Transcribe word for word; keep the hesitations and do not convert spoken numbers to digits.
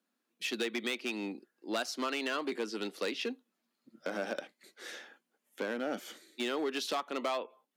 should they be making less money now because of inflation? Uh, fair enough. You know, we're just talking about